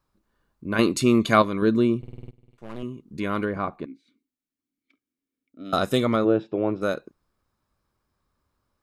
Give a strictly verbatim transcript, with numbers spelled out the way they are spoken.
nineteen, Calvin Ridley. twenty, DeAndre Hopkins. Uh, I think on my list, the ones that